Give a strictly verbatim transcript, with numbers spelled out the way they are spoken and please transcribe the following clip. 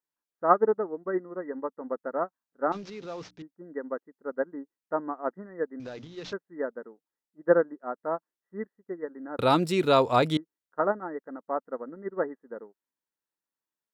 ಸಾವಿರದ ಒಂಬೈನೂರ ಎಂಬತ್ತೊಂಬತ್ತರ ರಾಮ್ಜಿ ರಾವ್ ಸ್ಪೀಕಿಂಗ್ ಎಂಬ ಚಿತ್ರದಲ್ಲಿ ತಮ್ಮ ಅಭಿನಯದಿಂದಾಗಿ ಯಶಸ್ವಿಯಾದರು. ಇದರಲ್ಲಿ ಆತ ಶೀರ್ಷಿಕೆಯಲ್ಲಿನ ರಾಮ್ಜಿ ರಾವ್ ಆಗಿ ಖಳನಾಯಕನ ಪಾತ್ರವನ್ನು ನಿರ್ವಹಿಸಿದರು.